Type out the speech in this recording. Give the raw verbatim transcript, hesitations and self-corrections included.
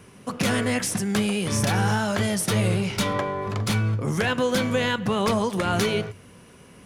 The guy next to me is out as day, rambled and rambled while he